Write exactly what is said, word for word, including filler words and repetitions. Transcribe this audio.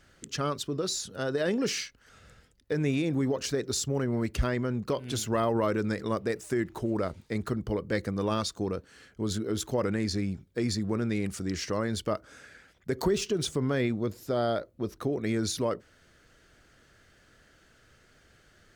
chance with this. Uh, the English, in the end, we watched that this morning when we came in, got mm. just railroaded in that like that third quarter and couldn't pull it back in the last quarter. It was it was quite an easy easy win in the end for the Australians. But the questions for me with uh, with Courtney is like,